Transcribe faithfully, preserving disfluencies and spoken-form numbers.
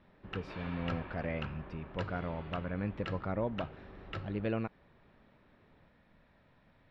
Siamo carenti, poca roba, veramente poca roba a livello